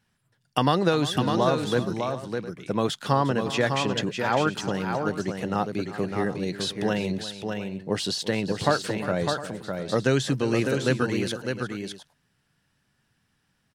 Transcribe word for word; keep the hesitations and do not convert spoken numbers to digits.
Among those who Among love, those liberty, love liberty, the most common the most objection, common to objection our claim that liberty cannot liberty be coherently explained, explained or sustained or apart, sustained from Christ, apart from Christ are those who believe that liberty is liberty is